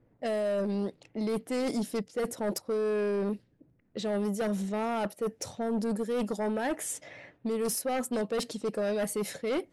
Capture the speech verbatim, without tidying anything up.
Euh, l'été, il fait peut-être entre, j'ai envie de dire vingt à peut-être trente degrés grand max, mais le soir, ça n'empêche qu'il fait quand même assez frais.